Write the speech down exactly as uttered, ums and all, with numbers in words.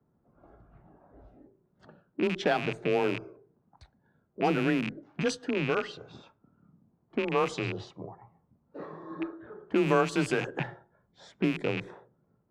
Luke chapter four, I wanted to read just two verses. Two verses this morning. Two verses that speak of